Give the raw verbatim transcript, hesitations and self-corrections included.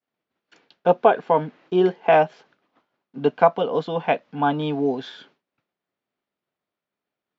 Apart from ill health, the couple also had money woes.